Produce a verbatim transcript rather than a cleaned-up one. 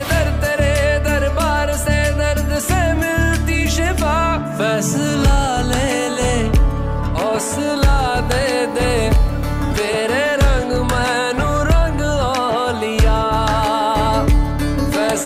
दर तेरे दरबार से दर्द से मिलती शिफा, फैसला ले ले हौसला दे दे, तेरे रंग मैनू रंग ओलिया।